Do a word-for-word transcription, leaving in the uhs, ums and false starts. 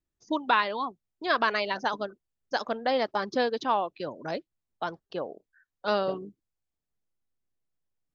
full bài đúng không? Nhưng mà bà này là dạo gần dạo gần đây là toàn chơi cái trò kiểu đấy, toàn kiểu ờ,